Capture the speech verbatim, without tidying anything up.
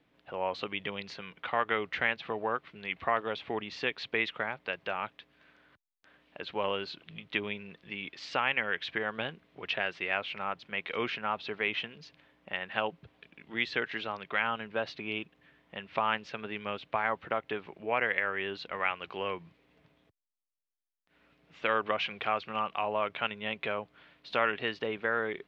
He'll also be doing some cargo transfer work from the Progress forty-six spacecraft that docked, as well as doing the SINER experiment, which has the astronauts make ocean observations and help researchers on the ground investigate and find some of the most bioproductive water areas around the globe. The third Russian cosmonaut, Oleg Kononenko, started his day very